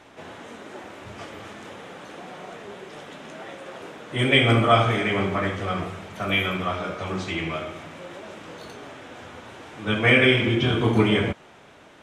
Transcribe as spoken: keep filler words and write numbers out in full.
என்னை நன்றாக இறைவன் படைத்தான், தன்னை நன்றாக தமிழ் செய்யுமாறு இந்த மேடையில் வீற்றிருக்கக்கூடிய